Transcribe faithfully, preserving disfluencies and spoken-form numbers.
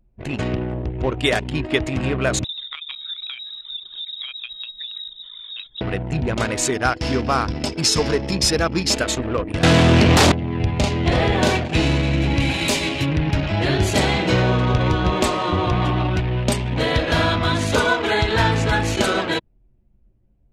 Porque aquí que tinieblas sobre ti amanecerá Jehová, y sobre ti será vista su gloria. El Señor derrama sobre las naciones.